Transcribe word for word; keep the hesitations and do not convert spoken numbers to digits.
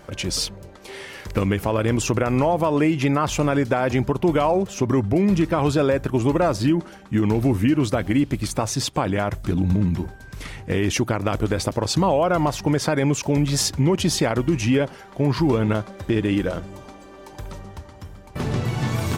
mortes. Também falaremos sobre a nova lei de nacionalidade em Portugal, sobre o boom de carros elétricos no Brasil e o novo vírus da gripe que está a se espalhar pelo mundo. É este o cardápio desta próxima hora, mas começaremos com o noticiário do dia com Joana Pereira.